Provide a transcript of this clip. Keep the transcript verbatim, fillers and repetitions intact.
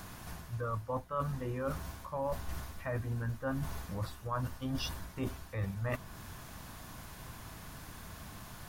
The bottom layer, called tegumentum, was one inch thick and matte.